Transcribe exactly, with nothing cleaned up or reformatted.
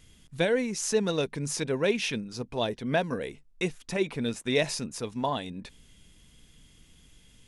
Very similar considerations apply to memory, if taken as the essence of mind.